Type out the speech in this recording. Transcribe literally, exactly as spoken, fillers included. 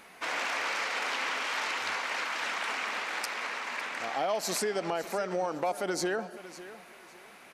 I also see that my friend Warren Buffett is here.